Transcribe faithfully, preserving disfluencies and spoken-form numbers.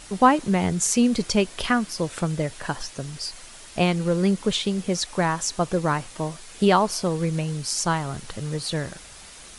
The white man seemed to take counsel from their customs, and relinquishing his grasp of the rifle, he also remained silent and reserved.